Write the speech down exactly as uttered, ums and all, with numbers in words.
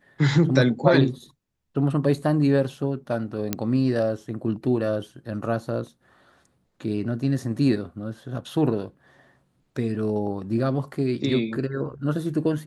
Somos Tal un cual. país, somos un país tan diverso, tanto en comidas, en culturas, en razas, que no tiene sentido, ¿no? Es, es absurdo. Pero digamos que yo Sí, creo, no sé si tú